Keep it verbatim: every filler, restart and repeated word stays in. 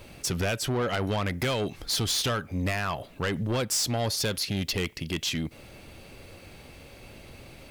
So that's where I want to go. So start now, right? What small steps can you take to get you